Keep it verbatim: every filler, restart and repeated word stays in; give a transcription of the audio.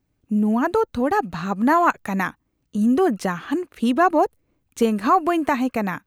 ᱱᱚᱶᱟ ᱫᱚ ᱛᱷᱚᱲᱟ ᱵᱷᱟᱵᱱᱟᱣᱟᱜ ᱠᱟᱱᱟ ! ᱤᱧ ᱫᱚ ᱡᱟᱦᱟᱱ ᱯᱷᱤ ᱵᱟᱵᱚᱫ ᱪᱮᱸᱜᱷᱟᱣ ᱵᱟᱹᱧ ᱛᱟᱦᱮᱸ ᱠᱟᱱᱟ ᱾